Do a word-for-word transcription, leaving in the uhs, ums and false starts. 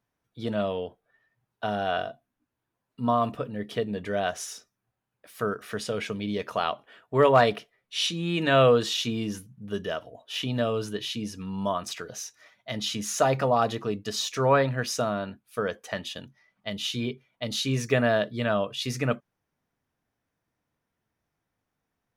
you know, uh, mom putting her kid in a dress for, for social media clout. We're like, she knows she's the devil. She knows that she's monstrous, and she's psychologically destroying her son for attention. And she, and she's gonna, you know, she's gonna